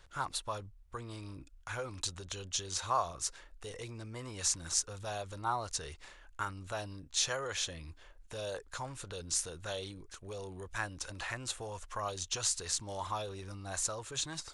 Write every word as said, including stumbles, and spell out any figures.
perhaps by bringing home to the judge's heart the ignominiousness of their venality, and then cherishing the confidence that they will repent and henceforth prize justice more highly than their selfishness.